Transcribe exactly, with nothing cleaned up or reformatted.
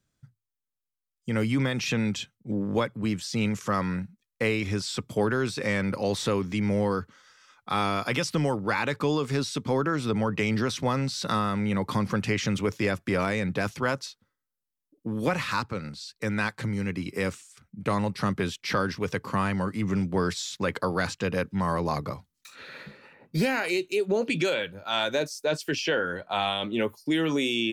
You know, you mentioned what we've seen from, A, his supporters and also the more, uh, I guess, the more radical of his supporters, the more dangerous ones, um, you know, confrontations with the F B I and death threats. What happens in that community if Donald Trump is charged with a crime or even worse, like arrested at Mar-a-Lago? Yeah, it, it won't be good. Uh, that's that's for sure. Um, you know, clearly